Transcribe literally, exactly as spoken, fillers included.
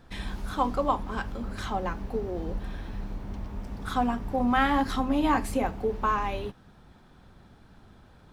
เขาก็บอกว่าเออเขารักกูเขารักกูมากเขาไม่อยากเสียกูไป